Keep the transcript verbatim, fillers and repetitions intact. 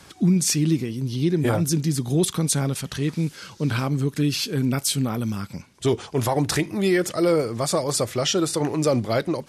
unzählige. In jedem ja. Land sind diese Großkonzerne vertreten und haben wirklich äh, nationale Marken. So, und warum trinken wir jetzt alle Wasser aus der Flasche? Das ist doch in unseren Breiten, ob